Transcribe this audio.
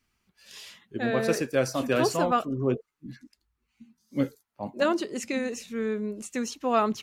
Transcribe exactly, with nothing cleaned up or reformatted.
Et bon, euh, bref, ça, c'était assez intéressant. Avoir... Ouais, pardon. Non, tu... Est-ce que je... c'était aussi pour un petit